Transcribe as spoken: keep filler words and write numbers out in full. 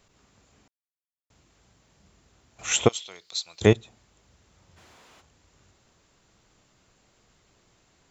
Что стоит посмотреть?